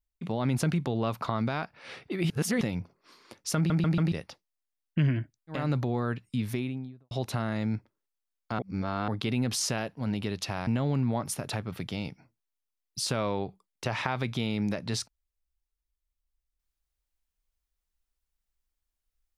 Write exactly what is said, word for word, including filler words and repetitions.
people. I mean, some people love combat. That's the thing. Some people beat it. Mm-hmm. Around the board, evading you the whole time, um, uh, or getting upset when they get attacked. No one wants that type of a game. So to have a game that just